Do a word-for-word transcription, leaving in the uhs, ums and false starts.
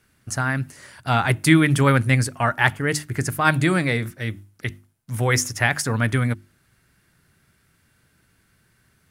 time. Uh, I do enjoy when things are accurate, because if I'm doing a, a, a voice to text, or am I doing a